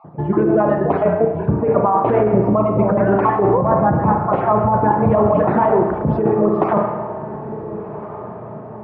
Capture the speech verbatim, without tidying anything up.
You just gotta think about fame, it's money because of idols. So I gotta ask myself, how can I want a title? Shit, what you